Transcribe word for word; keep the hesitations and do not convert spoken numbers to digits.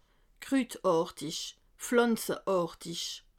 Krütartig, pflanzenartig.